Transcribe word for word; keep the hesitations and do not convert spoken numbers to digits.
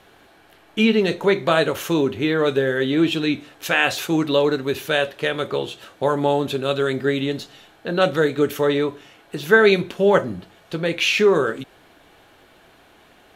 Eating a quick bite of food here or there, usually fast food loaded with fat, chemicals, hormones and other ingredients, and not very good for you, is very important to make sure